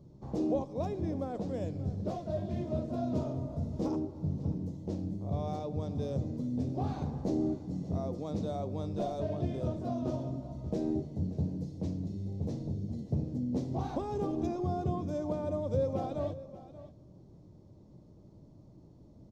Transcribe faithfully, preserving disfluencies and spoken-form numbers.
Walk lightly, my friend. Don't they leave us alone? Ha. Oh, I wonder. Why? I wonder, I wonder, I wonder. Why? Why don't they, why don't they, why don't they, why don't they?